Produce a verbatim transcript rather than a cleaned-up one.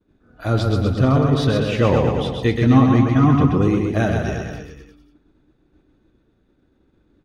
As the Vitali set shows, it cannot be countably additive.